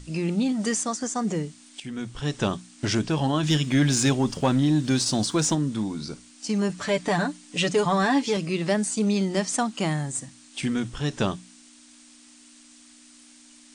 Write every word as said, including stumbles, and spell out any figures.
mille deux cent soixante-deux. Tu me prêtes un, je te rends un virgule zéro trois mille deux cent soixante-douze. Tu me prêtes un, je te rends un virgule vingt-six mille neuf cent quinze. Tu me prêtes un,